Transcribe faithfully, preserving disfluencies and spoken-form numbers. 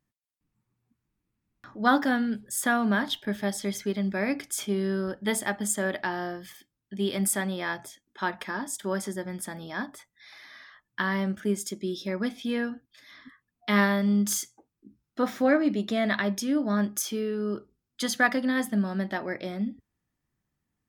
Welcome so much, Professor Swedenborg, to this episode of the Insaniyat podcast, Voices of Insaniyat. I'm pleased to be here with you. And before we begin, I do want to just recognize the moment that we're in.